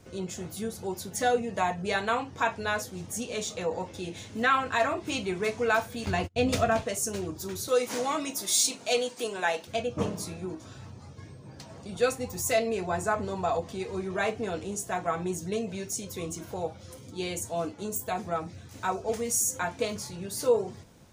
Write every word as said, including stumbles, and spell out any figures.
introduce or to tell you that we are now partners with D H L. Okay, now I don't pay the regular fee like any other person would do. So if you want me to ship anything, like anything to you, you just need to send me a WhatsApp number, okay, or you write me on Instagram, Miss Bling Beauty twenty-four. Yes, on Instagram. I will always attend to you. So